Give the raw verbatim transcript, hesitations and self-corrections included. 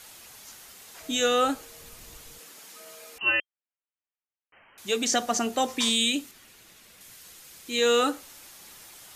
Yo. Yo bisa pasang topi. Yo.